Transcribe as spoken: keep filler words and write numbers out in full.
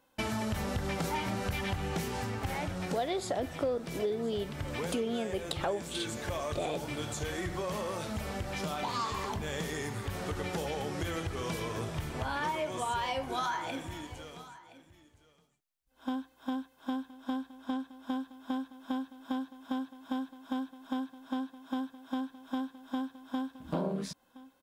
What is Uncle Louie doing in the couch, Dad? Why, why, why? Ha ha ha ha ha ha ha ha ha ha ha ha ha ha ha ha ha ha.